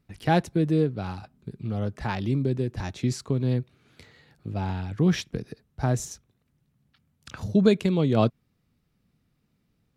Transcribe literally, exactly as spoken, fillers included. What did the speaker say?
حرکت بده و اونا رو تعلیم بده، تجهیز کنه و رشد بده. پس خوبه که ما یاد